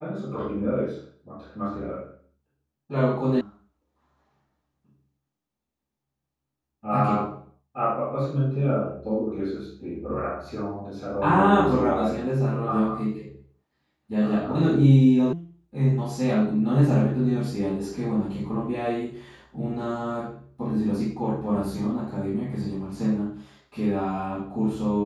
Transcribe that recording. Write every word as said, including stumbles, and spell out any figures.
Varias oportunidades, más más que nada. Claro, con el ¿a qué? A, a ba- básicamente a todo lo que es este, programación, desarrollo, Ah, U I. programación, desarrollo, ok, Ajá, ok. Ya, ya. ajá. Bueno, y eh, no sé, algún- no necesariamente universidad, es que bueno, aquí en Colombia hay una, por decirlo así, corporación, academia que se llama el SENA, que da cursos